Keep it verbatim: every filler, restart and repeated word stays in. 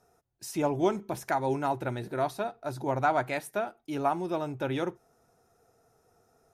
Si algú en pescava una altra més grossa, es guardava aquesta i l'amo de l'anterior